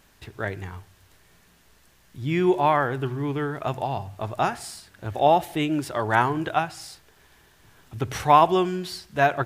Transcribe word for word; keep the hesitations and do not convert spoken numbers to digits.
right now. You are the ruler of all, of us, of all things around us, of the problems that are